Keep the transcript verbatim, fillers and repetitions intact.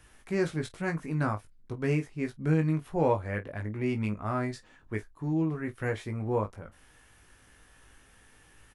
scarcely strength enough to bathe his burning forehead and gleaming eyes with cool, refreshing water.